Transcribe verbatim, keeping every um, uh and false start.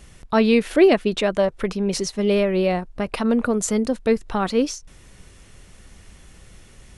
Are you free of each other, pretty Missus Valeria, by common consent of both parties?